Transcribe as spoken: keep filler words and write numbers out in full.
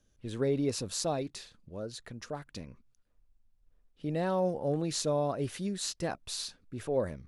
His radius of sight was contracting. He now only saw a few steps before him.